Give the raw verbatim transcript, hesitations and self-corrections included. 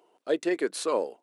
I take it so.